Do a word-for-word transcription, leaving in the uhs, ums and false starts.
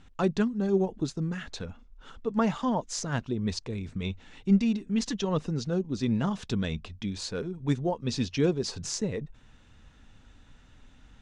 I don't know what was the matter, but my heart sadly misgave me. Indeed, Mister Jonathan's note was enough to make it do so, with what Missus Jervis had said.